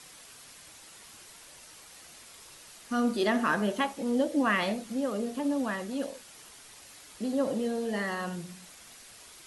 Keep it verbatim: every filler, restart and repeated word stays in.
Không, chị đang hỏi về khách nước ngoài ấy. Ví dụ như khách nước ngoài, ví dụ ví dụ như là